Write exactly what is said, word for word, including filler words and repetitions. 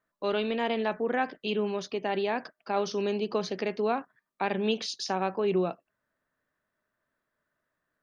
Oroimenaren lapurrak, Hiru mosketariak, Kao sumendiko sekretua, Armix sagako hiruak.